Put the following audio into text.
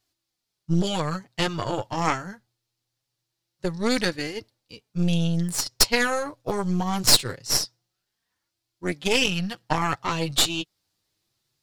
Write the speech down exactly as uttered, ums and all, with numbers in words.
Mor, M O R, the root of it, it means terror or monstrous. Regain, R I G